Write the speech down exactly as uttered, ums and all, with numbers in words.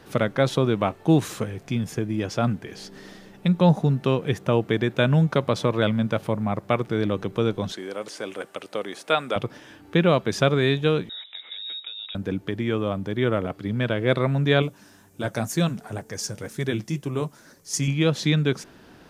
fracaso de Bakuf quince días antes. En conjunto, esta opereta nunca pasó realmente a formar parte de lo que puede considerarse el repertorio estándar, pero a pesar de ello, durante el periodo anterior a la Primera Guerra Mundial, la canción a la que se refiere el título siguió siendo